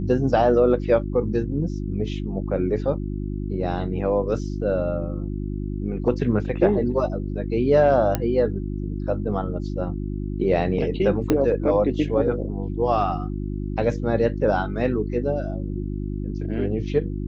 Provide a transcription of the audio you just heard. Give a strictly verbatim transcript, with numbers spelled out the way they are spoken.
بيزنس عايز اقول لك فيه افكار بيزنس مش مكلفة. يعني هو بس آه، من كتر ما الفكرة اكيد. حلوة او ذكية هي بت- بتخدم على نفسها. يعني انت اكيد ممكن في ت- لو افكار قريت كتير شوية في حلوه. موضوع حاجة اسمها ريادة الأعمال وكده أو مم. entrepreneurship.